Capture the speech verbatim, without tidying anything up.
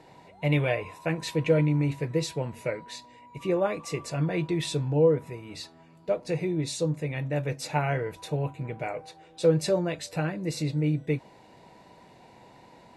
Anyway, thanks for joining me for this one, folks. If you liked it, I may do some more of these. Doctor Who is something I never tire of talking about. So until next time, this is me, Big...